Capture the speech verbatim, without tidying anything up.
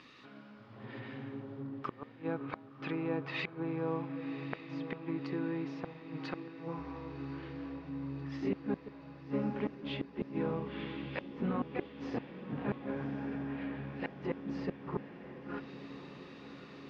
Gloria Patri et Filio Spiritui Sancto, sicut in principio et nunc et semper et in saecula.